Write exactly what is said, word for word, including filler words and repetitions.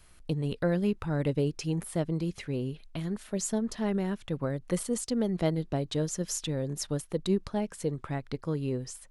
In the early part of eighteen seventy-three, and for some time afterward, the system invented by Joseph Stearns was the duplex in practical use.